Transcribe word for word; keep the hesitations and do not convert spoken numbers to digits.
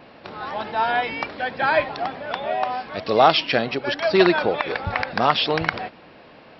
At the last change, it was clearly Caulfield. Marcelin